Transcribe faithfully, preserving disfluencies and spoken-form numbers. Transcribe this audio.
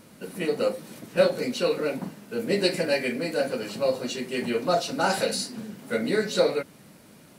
the field of helping children, the Midah Keneged Midah, HaKadosh Baruch Hu should give you much nachas from your children.